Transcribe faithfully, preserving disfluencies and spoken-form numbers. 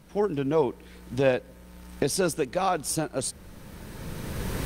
Important to note that it says that God sent us